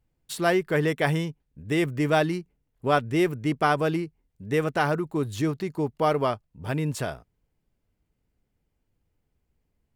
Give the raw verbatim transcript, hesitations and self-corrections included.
यसलाई कहिलेकाहीँ देव दिवाली वा देव दीपावली, देवताहरूको ज्योतिको पर्व भनिन्छ।